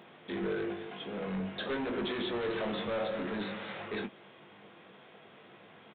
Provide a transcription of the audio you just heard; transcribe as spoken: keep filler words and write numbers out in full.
Um, to win the producer always comes first because it's